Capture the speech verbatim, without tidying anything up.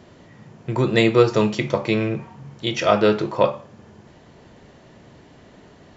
good neighbours don't keep talking each other to court